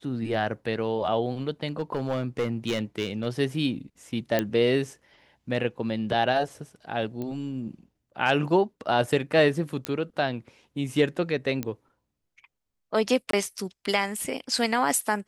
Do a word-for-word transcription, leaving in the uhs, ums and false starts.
estudiar, pero aún lo tengo como en pendiente. No sé si, si tal vez me recomendaras algún algo acerca de ese futuro tan incierto que tengo. Oye, pues tu plan se suena bastante